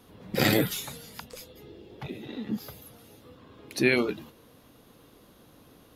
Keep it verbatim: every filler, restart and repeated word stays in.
Dude.